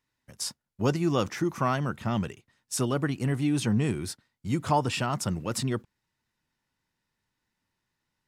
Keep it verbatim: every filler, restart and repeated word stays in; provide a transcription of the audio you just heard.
Whether you love true crime or comedy, celebrity interviews or news, you call the shots on what's in your